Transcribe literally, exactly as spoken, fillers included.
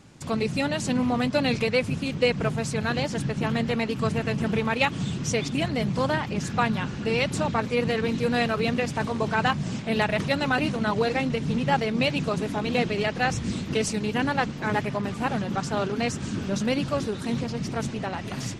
Condiciones en un momento en el que déficit de profesionales, especialmente médicos de atención primaria, se extiende en toda España. De hecho, a partir del veintiuno de noviembre está convocada en la región de Madrid una huelga indefinida de médicos de familia y pediatras que se unirán a la, a la que comenzaron el pasado lunes los médicos de urgencias extrahospitalarias.